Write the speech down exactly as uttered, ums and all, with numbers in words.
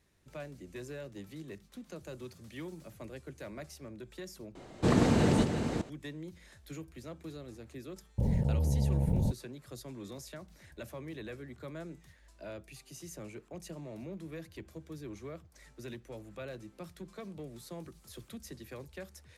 campagnes, des déserts, des villes et tout un tas d'autres biomes afin de récolter un maximum de pièces ou des bouts d'ennemis toujours plus imposants les uns que les autres. Alors si sur le fond ce Sonic ressemble aux anciens, la formule elle évolue quand même euh, puisqu'ici c'est un jeu entièrement en monde ouvert qui est proposé aux joueurs. Vous allez pouvoir vous balader partout comme bon vous semble sur toutes ces différentes cartes